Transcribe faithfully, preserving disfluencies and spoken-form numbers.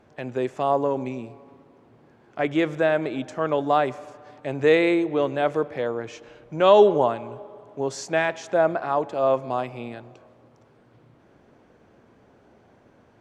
and they follow me. I give them eternal life, and they will never perish. No one will snatch them out of my hand.